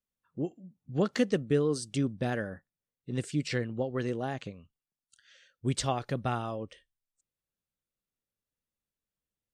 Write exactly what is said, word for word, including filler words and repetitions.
W- what could the Bills do better in the future, and what were they lacking? We talk about